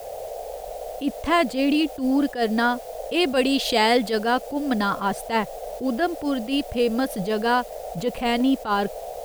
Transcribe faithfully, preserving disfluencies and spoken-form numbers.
इत्थै जेह्ड़ी टूर करना एह् बड़ी शैल जगह घूमना आस्तै उधमपुर दी फेमस जगह जखैनी पार्क